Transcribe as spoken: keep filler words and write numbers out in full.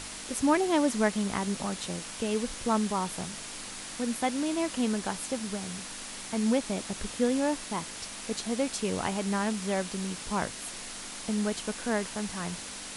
This morning I was working at an orchard, gay with plum blossom, when suddenly there came a gust of wind, and with it a peculiar effect which hitherto I had not observed in these parts, and which recurred from time to time.